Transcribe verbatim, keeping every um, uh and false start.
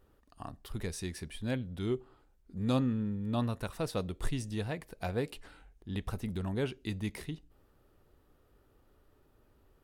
un truc assez exceptionnel de non, non-interface, enfin de prise directe avec les pratiques de langage et d'écrit.